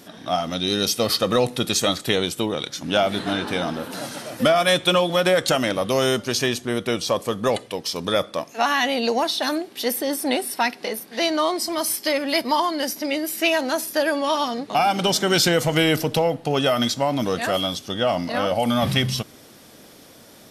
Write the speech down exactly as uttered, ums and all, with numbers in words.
Nej, men det är ju det största brottet i svensk tv-historia liksom. Jävligt meriterande. Men inte nog med det, Camilla. Du har ju precis blivit utsatt för ett brott också. Berätta. Jag var här i logen precis nyss faktiskt. Det är någon som har stulit manus till min senaste roman. Nej, men då ska vi se om vi får tag på gärningsmannen då i kvällens program. Ja. Har ni några tips?